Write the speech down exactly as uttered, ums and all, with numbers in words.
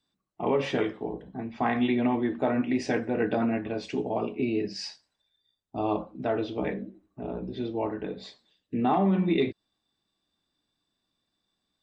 our shell code. And finally, you know, we've currently set the return address to all A's. Uh, that is why uh, this is what it is. Now when we